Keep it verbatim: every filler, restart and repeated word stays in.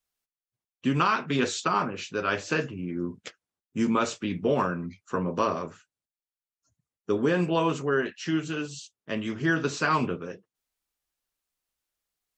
Do not be astonished that I said to you, you must be born from above. The wind blows where it chooses, and you hear the sound of it,